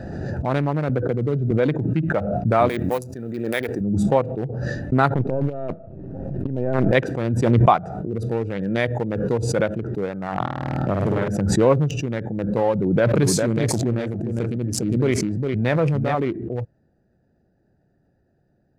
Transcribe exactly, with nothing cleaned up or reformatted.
Onaj moment da kada dođe do velikog pika, da li pozitivnog ili negativnog u sportu, nakon toga ima jedan eksponencijalni pad u raspoloženju. Nekome to se reflektuje na probleme s anksioznošću, nekome to ode u depresiju, nekome ne znam, time da se izbori. Nevažno da li